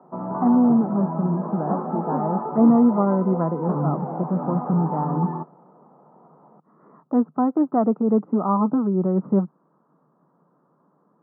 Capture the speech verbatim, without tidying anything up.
I mean, listen to this, you guys. I know you've already read it yourself, but just listen again. This book is dedicated to all the readers who have